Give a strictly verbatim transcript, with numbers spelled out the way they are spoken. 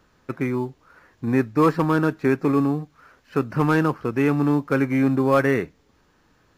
నిర్దోషమైన చేతులను శుద్ధమైన హృదయమును కలిగియుండువాడే.